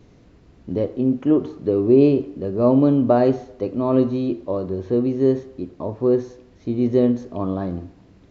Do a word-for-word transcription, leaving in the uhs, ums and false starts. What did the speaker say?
that includes the way the government buys technology or the services it offers citizens online